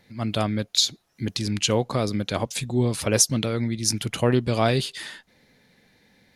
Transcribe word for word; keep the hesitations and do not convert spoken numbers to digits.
man damit mit diesem Joker, also mit der Hauptfigur, verlässt man da irgendwie diesen Tutorial-Bereich.